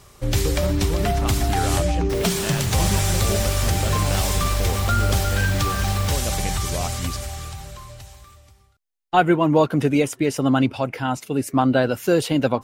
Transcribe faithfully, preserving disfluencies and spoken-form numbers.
Hi everyone, welcome to the S B S On The Money podcast for this Monday, the thirteenth of